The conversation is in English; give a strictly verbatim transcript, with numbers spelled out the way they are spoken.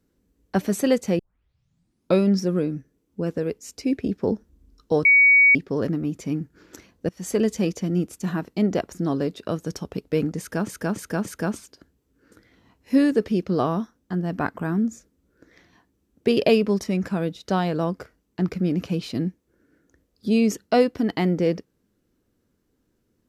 A facilitator owns the room, whether it's two people or people in a meeting. The facilitator needs to have in-depth knowledge of the topic being discussed, discussed, discussed, who the people are and their backgrounds, be able to encourage dialogue and communication, use open-ended